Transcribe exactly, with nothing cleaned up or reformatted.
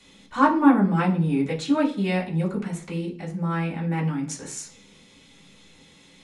Pardon my reminding you that you are here in your capacity as my amanuensis.